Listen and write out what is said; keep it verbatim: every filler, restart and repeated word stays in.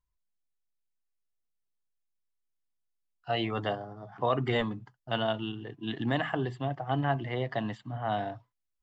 ايوه، ده حوار جامد. انا ال- المنحه اللي سمعت عنها اللي هي كان اسمها